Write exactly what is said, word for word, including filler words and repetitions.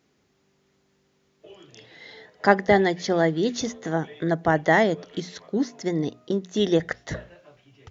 когда на человечество нападает искусственный интеллект